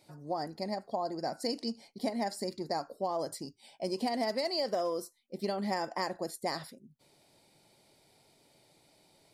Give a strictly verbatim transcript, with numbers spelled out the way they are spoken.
One, you can't have quality without safety. You can't have safety without quality. And you can't have any of those if you don't have adequate staffing.